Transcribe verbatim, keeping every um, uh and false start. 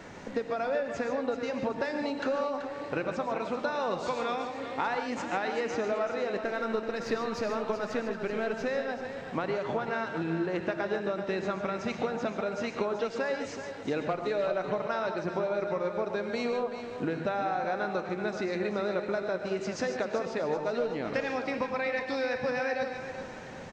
Para ver el segundo tiempo técnico, repasamos resultados. ¿Cómo no? Ahí, ahí es Olavarría, le está ganando trece a once a Banco Nación el primer set. María Juana le está cayendo ante San Francisco en San Francisco ocho seis. Y el partido de la jornada, que se puede ver por Deporte en Vivo, lo está ganando Gimnasia y Esgrima de La Plata dieciséis catorce a Boca Juniors. Tenemos tiempo para ir a estudio después de haber